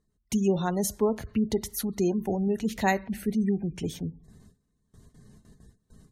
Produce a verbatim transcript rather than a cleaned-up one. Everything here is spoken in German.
Die Johannesburg bietet zudem Wohnmöglichkeiten für die Jugendlichen.